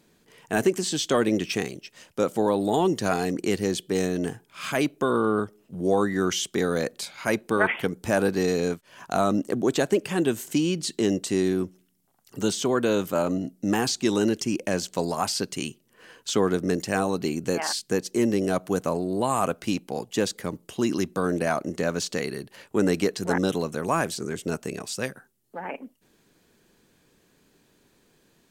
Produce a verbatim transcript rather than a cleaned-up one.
And I think this is starting to change. But for a long time, it has been hyper warrior spirit, hyper competitive, um, which I think kind of feeds into the sort of um, masculinity as velocity sort of mentality that's yeah. that's ending up with a lot of people just completely burned out and devastated when they get to the right. middle of their lives and there's nothing else there. Right.